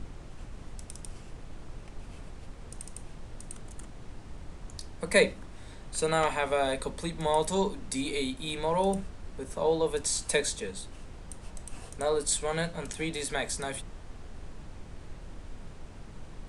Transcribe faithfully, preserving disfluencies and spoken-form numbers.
Okay, so now I have a complete model, D A E model, with all of its textures. Now let's run it on three ds Max. Now if